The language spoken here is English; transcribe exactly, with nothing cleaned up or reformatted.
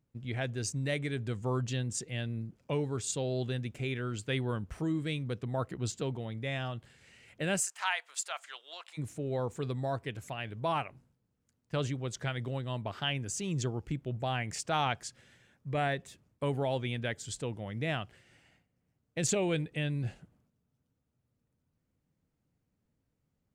You had this negative divergence in oversold indicators. They were improving, but the market was still going down. And that's the type of stuff you're looking for for the market to find a bottom. Tells you what's kind of going on behind the scenes. There were people buying stocks, but overall the index was still going down. And so in, in